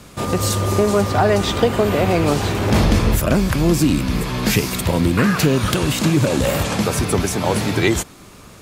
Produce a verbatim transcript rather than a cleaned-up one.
Jetzt nehmen wir uns alle einen Strick und erhängen uns. Frank Rosin schickt Prominente durch die Hölle. Das sieht so ein bisschen aus wie Dresden.